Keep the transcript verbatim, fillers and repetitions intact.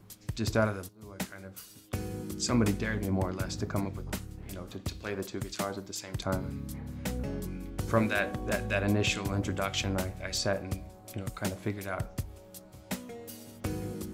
just out of the blue, I kind of, somebody dared me more or less to come up with, you know, to, to play the two guitars at the same time. And from that, that, that initial introduction, I, I sat and, you know, kind of figured out